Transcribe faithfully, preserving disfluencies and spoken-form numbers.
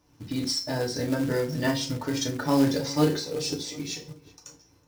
He competes as a member of the National Christian College Athletic Association.